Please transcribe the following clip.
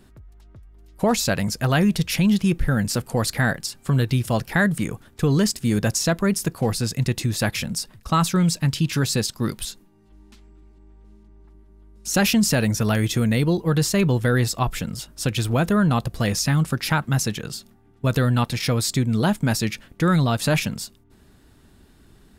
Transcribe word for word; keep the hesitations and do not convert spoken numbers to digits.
Course settings allow you to change the appearance of course cards from the default card view to a list view that separates the courses into two sections, classrooms and teacher assist groups. Session settings allow you to enable or disable various options, such as whether or not to play a sound for chat messages, whether or not to show a student left message during live sessions,